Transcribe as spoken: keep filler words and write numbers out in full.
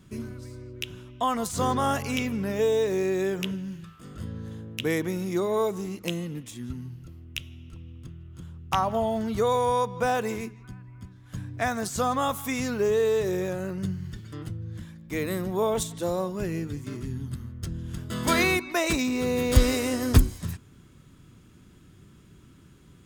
On a summer evening, baby, you're the end of June. I want your body and the summer feeling, getting washed away with you. Breathe me in.